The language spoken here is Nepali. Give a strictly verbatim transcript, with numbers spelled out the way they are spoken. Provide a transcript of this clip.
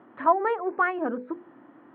ठाउँमै उपायहरू